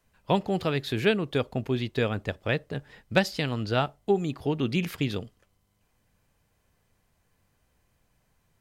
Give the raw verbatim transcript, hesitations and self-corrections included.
Rencontre avec ce jeune auteur-compositeur-interprète, Bastien Lanza, au micro d'Odile Frison.